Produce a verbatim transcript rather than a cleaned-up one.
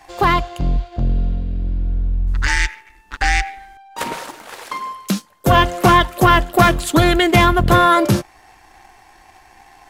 Quack. Quack, quack, quack, quack, swimming down the pond.